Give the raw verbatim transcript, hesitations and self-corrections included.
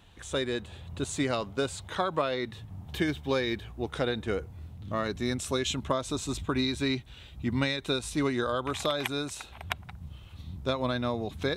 Excited to see how this carbide tooth blade will cut into it. Alright, the installation process is pretty easy. You may have to see what your arbor size is. That one I know will fit.